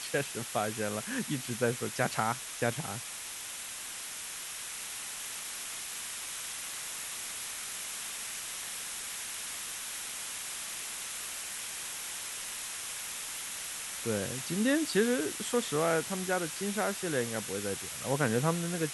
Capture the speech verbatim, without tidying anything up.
确实发现了，一直在说加茶加茶。对，今天其实说实话，他们家的金沙系列应该不会再点了，我感觉他们的那个